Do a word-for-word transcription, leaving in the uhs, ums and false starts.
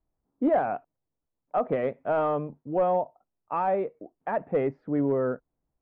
Yeah. Okay. Um, well, I at Pace we were